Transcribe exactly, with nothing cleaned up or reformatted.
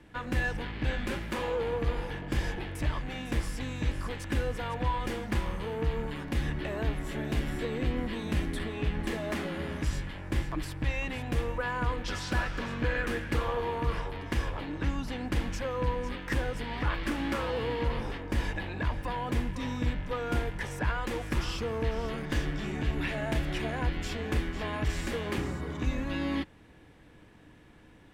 I've never been before. Tell me your secrets, cause I wanna know everything between us. I'm spinning around just like a merry-go. I'm losing control cause I'm rock and roll. And I'm falling deeper cause I know for sure you have captured my soul. You